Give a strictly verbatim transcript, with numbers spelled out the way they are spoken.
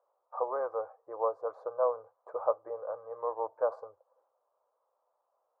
However, he was also known to have been an immoral person.